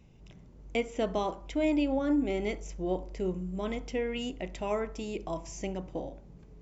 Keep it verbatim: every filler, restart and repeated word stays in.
It's about twenty one minutes' walk to Monetary Authority of Singapore